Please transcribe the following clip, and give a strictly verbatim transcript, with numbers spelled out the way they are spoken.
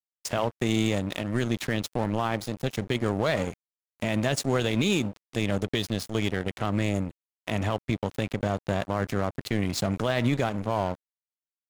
healthy and, and really transform lives in such a bigger way. And that's where they need, you know, the business leader to come in and help people think about that larger opportunity. So I'm glad you got involved.